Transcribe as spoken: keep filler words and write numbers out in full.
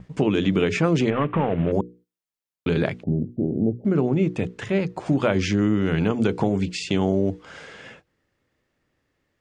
pour le libre-échange et encore moins pour le lac Mead. M. Mulroney était très courageux, un homme de conviction.